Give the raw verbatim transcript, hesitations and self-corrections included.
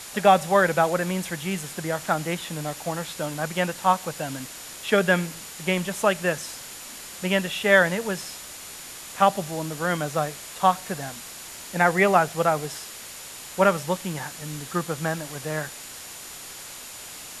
to God's word about what it means for Jesus to be our foundation and our cornerstone. And I began to talk with them and showed them a game just like this. Began to share, and it was palpable in the room as I talked to them. And I realized what I was what I was looking at in the group of men that were there.